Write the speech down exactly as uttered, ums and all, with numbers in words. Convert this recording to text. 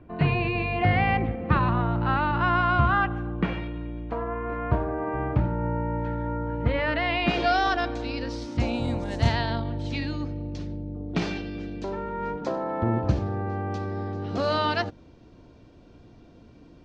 Bleeding heart. It ain't gonna be the same without you.